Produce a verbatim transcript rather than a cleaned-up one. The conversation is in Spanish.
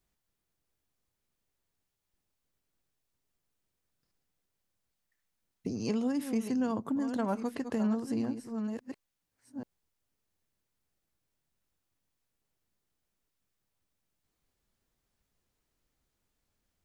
Sí, es lo difícil luego con el trabajo que tengo los días. Donde